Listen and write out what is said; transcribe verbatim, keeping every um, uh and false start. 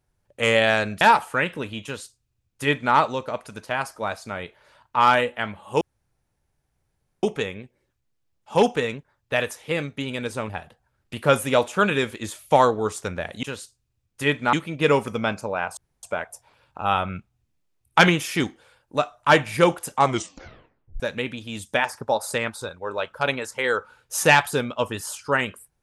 And yeah, frankly, he just did not look up to the task last night. I am ho- hoping, hoping that it's him being in his own head, because the alternative is far worse than that. You just did not. You can get over the mental aspect. Um, I mean, shoot, I joked on this that maybe he's basketball Samson, where like cutting his hair saps him of his strength